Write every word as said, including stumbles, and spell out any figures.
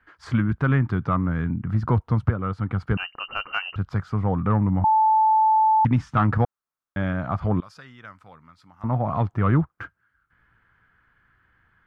slut eller inte, utan det finns gott om spelare som kan spela trettiosex års ålder om de har gnistan kvar eh, att hålla sig i den formen som han har, alltid har gjort.